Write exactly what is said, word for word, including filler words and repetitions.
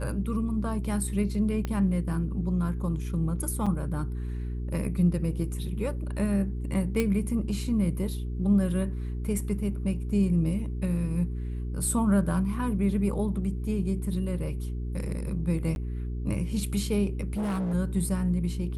e, durumundayken, sürecindeyken neden bunlar konuşulmadı? Sonradan e, gündeme getiriliyor. E, e, devletin işi nedir? Bunları tespit etmek değil mi? E, sonradan her biri bir oldu bittiye getirilerek e, böyle e, hiçbir şey planlı, düzenli bir şekilde